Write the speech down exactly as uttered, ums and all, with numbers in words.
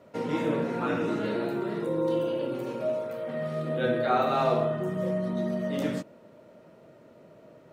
Dan kalau hidup